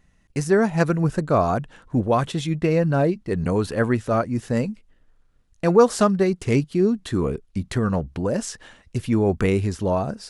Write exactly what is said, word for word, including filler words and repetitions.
Is there a heaven with a God who watches you day and night and knows every thought you think, and will someday take you to eternal bliss if you obey his laws?